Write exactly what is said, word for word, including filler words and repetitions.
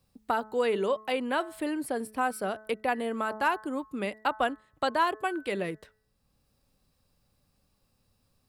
पाकोएलो एहि नव फिल्म संस्थासँ एकटा निर्माताक रूपमे अपन पदार्पण कयलथि।